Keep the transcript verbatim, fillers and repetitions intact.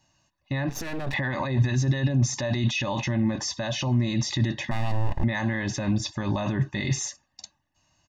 Hansen apparently visited and studied children with special needs to determine mannerisms for Leatherface.